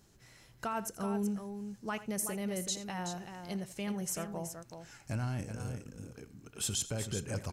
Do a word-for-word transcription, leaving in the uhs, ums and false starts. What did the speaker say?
God's, God's own, own likeness, likeness and image, and image uh, uh, in the family, in the family circle. circle. And I uh, suspect that at the